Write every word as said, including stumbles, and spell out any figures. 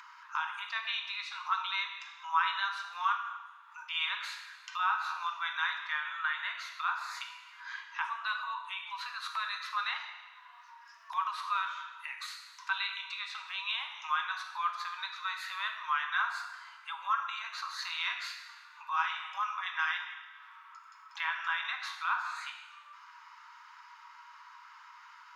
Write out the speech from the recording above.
আর এটাকে ইন্টিগ্রেশন ভাঙলে minus one dx plus one by nine tan nine x plus C. এখন দেখো এই কোসেক স্কোয়ার এক্স মানে কট স্কোয়ার এক্স, তাহলে ইন্টিগ্রেশন ভেঙে minus caught seven x by seven minus A one dx হচ্ছে x by one by nine tan nine x plus C.